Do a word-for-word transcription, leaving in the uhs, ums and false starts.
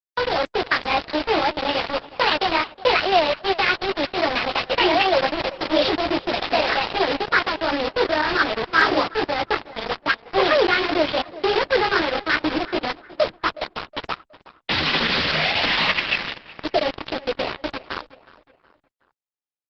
当我市场的提振我整个人后来变得越来越越加精疲力竭的感觉。但仍然有我自己也是不会去的，对吧？有一句话叫做你负责貌美如花，我负责价值美如花。他们家呢就是你是负责貌美如花，你是负责最大的价值。一切都是这样。